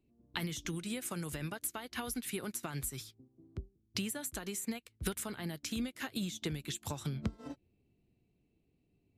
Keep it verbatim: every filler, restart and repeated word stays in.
Eine Studie von November zweitausendvierundzwanzig. Dieser Study Snack wird von einer Thieme K I-Stimme gesprochen.